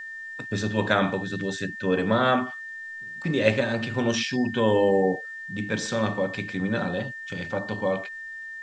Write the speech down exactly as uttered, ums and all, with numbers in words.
questo tuo campo, questo tuo settore, ma quindi hai anche conosciuto di persona qualche criminale? Cioè hai fatto qualche...